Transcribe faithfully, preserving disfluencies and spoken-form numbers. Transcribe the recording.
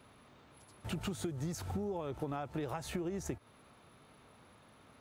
Tout, tout ce discours qu'on a appelé rassuriste,